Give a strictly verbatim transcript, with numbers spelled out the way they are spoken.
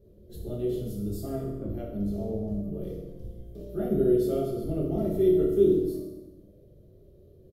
Explanations of the sign of what happens all along the way. Cranberry sauce is one of my favorite foods.